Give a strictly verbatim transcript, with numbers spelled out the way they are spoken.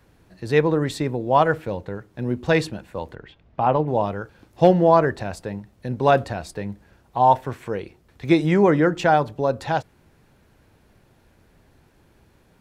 is able to receive a water filter and replacement filters, bottled water, home water testing, and blood testing, all for free. To get you or your child's blood tested,